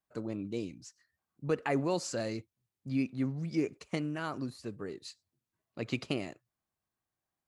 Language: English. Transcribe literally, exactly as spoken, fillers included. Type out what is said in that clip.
to win games. But I will say, you you, you cannot lose to the Braves. Like, you can't.